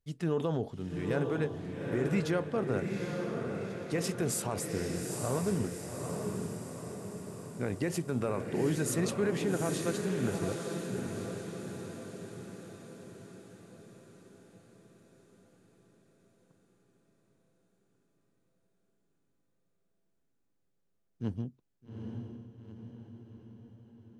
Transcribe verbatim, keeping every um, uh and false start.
Gittin orada mı okudun diyor. Yani böyle verdiği cevaplar da gerçekten sarstı beni. Anladın mı? Yani gerçekten daralttı. O yüzden sen hiç böyle bir şeyle karşılaştın mı mesela? Hı hı.